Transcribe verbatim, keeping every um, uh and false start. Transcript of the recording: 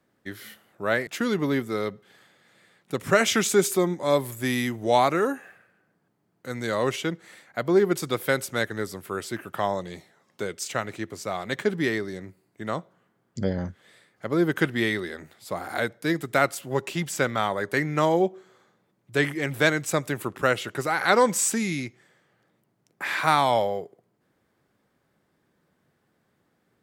right? I truly believe the the pressure system of the water in the ocean, I believe it's a defense mechanism for a secret colony that's trying to keep us out. And it could be alien, you know? Yeah. I believe it could be alien. So I think that that's what keeps them out. Like, they know they invented something for pressure. Because I, I don't see how